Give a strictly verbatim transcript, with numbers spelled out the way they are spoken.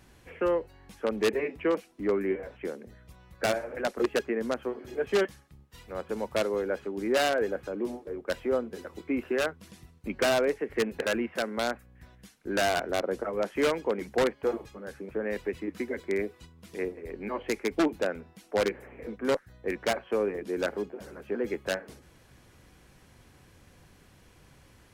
Eso son derechos y obligaciones. Cada vez las provincias tienen más obligaciones, nos hacemos cargo de la seguridad, de la salud, de la educación, de la justicia, y cada vez se centralizan más la, la recaudación con impuestos, con asignaciones específicas que eh, no se ejecutan. Por ejemplo, el caso de, de las rutas nacionales que están